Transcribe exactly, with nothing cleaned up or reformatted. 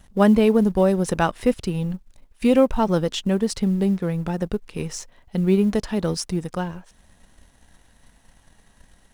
One day when the boy was about fifteen, Fyodor Pavlovitch noticed him lingering by the bookcase and reading the titles through the glass.